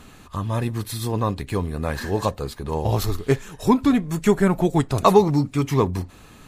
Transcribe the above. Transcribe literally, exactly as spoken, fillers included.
あまり仏像なんて興味がない人多かったですけど。ああ、そうですか。え、本当に仏教系の高校行ったんですか？あ、僕仏教中学仏